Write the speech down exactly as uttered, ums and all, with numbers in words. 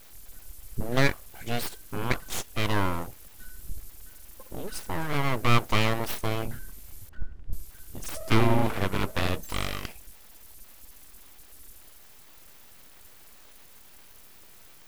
not produced much at all. Are you still having a bad day on this thing? It's still having a bad day.